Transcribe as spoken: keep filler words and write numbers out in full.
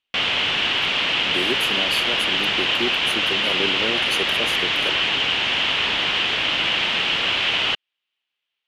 Des aides financières sont mis de côté pour soutenir l'élevage de cette race locale.